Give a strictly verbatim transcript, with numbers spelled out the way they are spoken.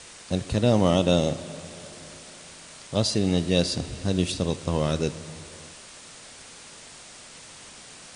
الكلام على غسل النجاسة هل يشترط له عدد؟